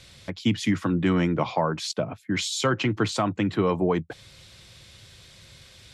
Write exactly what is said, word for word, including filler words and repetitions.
It keeps you from doing the hard stuff. You're searching for something to avoid